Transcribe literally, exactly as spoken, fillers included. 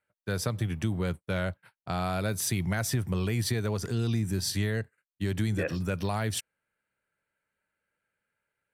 there's something to do with, uh, uh, let's see, Massive Malaysia. That was early this year. You're doing that, yes. that live